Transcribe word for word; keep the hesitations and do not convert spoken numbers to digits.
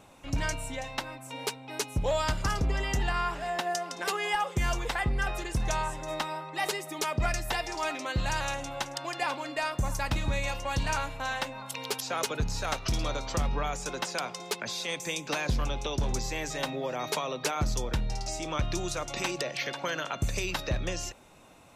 Oh, alhamdulillah. Now we out here, we heading up to the sky. Blessings to my brothers, everyone in my life. Munda, munda, cause I do way up for life. Top of the top, cream of the crop, rise to the top. A champagne glass runneth over with Zanzam water. I follow God's order. See my dues, I paid that. Shaquana, I paved that. Miss